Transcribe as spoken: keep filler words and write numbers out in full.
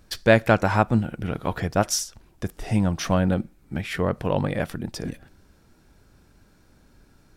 expect that to happen. I'd be like, okay, that's the thing I'm trying to make sure I put all my effort into. Yeah.